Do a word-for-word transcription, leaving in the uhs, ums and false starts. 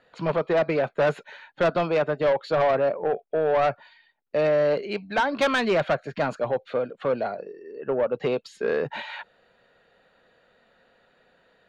som har fått diabetes, för att de vet att jag också har det. Och, och eh, ibland kan man ge faktiskt ganska hoppfulla råd och tips.